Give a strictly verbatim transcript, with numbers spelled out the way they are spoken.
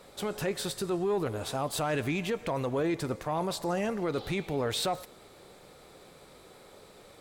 It takes us to the wilderness outside of Egypt on the way to the promised land where the people are suffering.